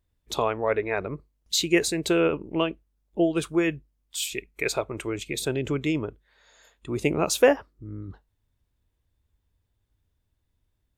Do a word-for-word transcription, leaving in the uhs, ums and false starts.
time riding Adam, she gets into, like, all this weird shit gets happened to her and she gets turned into a demon. Do we think that's fair? Hmm.